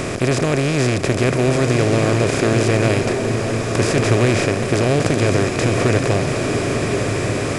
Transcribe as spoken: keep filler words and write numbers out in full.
It is not easy to get over the alarm of Thursday night. The situation is altogether too critical.